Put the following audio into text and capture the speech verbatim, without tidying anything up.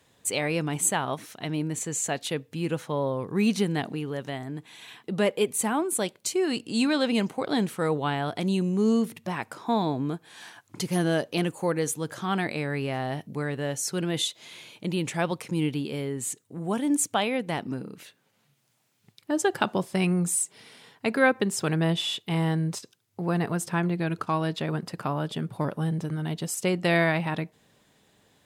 this area myself. I mean, this is such a beautiful region that we live in. But it sounds like, too, you were living in Portland for a while and you moved back home to kind of the Anacortes La Conner area where the Swinomish Indian tribal community is. What inspired that move? There's a couple things. I grew up in Swinomish, and when it was time to go to college, I went to college in Portland, and then I just stayed there. I had a